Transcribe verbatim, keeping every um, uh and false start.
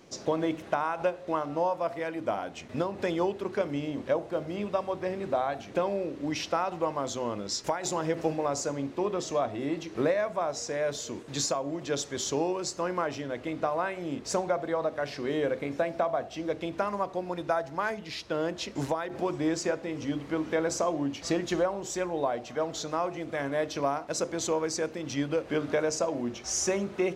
conectada com a nova realidade. Não tem outro caminho, é o caminho da modernidade. Então, o Estado do Amazonas faz uma reformulação em toda a sua rede, leva acesso de saúde às pessoas. Então, imagina, quem está lá em São Gabriel da Cachoeira, quem está em Tabatinga, quem está numa comunidade mais distante, vai poder ser atendido pelo telesaúde. Se ele tiver um celular e tiver um sinal de internet lá, essa pessoa vai ser atendida pelo telesaúde, sem ter